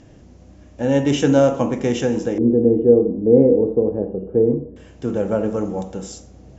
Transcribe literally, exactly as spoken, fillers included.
An additional complication is that Indonesia may also have a claim to the relevant waters.